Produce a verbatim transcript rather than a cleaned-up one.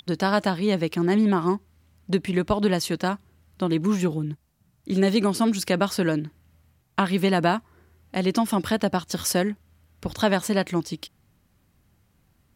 de Taratari avec un ami marin, depuis le port de La Ciotat, dans les Bouches-du-Rhône. Ils naviguent ensemble jusqu'à Barcelone. Arrivée là-bas, elle est enfin prête à partir seule pour traverser l'Atlantique.